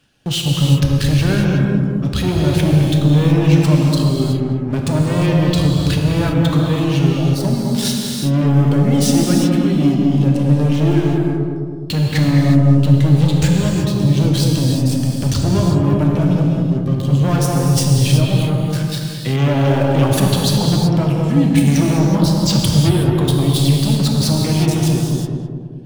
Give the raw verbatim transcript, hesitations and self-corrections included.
On se rencontre très très jeune. Après, on a fait notre collège, enfin notre maternelle, notre primaire, notre collège ensemble. Et euh, bah, lui, il s'est éloigné du lui. Il, il a déménagé quelques, quelques villes plus loin. C'était déjà aussi, c'était pas très loin, on n'avait pas le permis, on ne pouvait pas trop se voir, c'était différent. Et, euh, et en fait, on s'est complètement perdu de vue. Et puis du jour au lendemain, on s'est retrouvé quand on avait dix-huit ans parce qu'on s'est engagé. Ça, c'est